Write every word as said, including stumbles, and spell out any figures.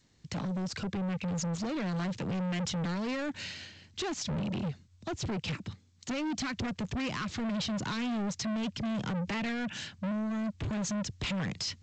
to all those coping mechanisms later in life that we mentioned earlier? Just maybe. Let's recap. Today we talked about the three affirmations I use to make me a better, more present parent.